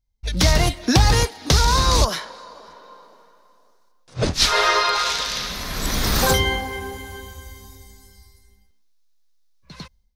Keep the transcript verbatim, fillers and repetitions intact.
Get it, let it roll.